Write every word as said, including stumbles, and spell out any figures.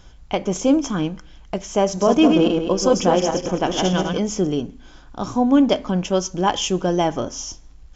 At the same time, excess body weight also drives the production of insulin, a hormone that controls blood sugar levels.